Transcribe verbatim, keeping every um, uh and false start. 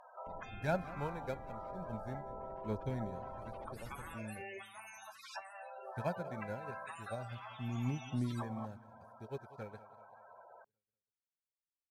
גם שמונה, גם חמישים רומזים לאותו עניין, זה ספירת הבינה. ספירת הבינה היא הספירה השמינית מלמטה. הספירות אפשר ללכת